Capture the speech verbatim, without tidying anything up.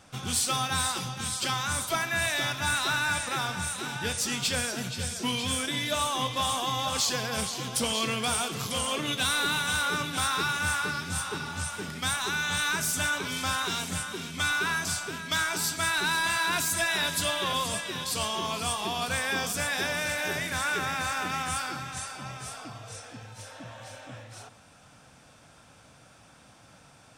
دوست دارم کفن قبرم یه تیکه بوریا باشه، تربت خوردم من، مستم من، مست مست مست تو سالار زینب.